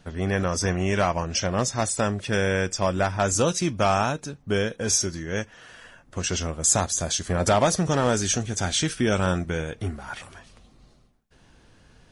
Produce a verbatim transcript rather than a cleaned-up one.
پروین ناظمی روانشناس هستم که تا لحظاتی بعد به استودیو پشت چراغ سبز تشریف میارن. دعوت میکنم از ایشون که تشریف بیارن به این برنامه.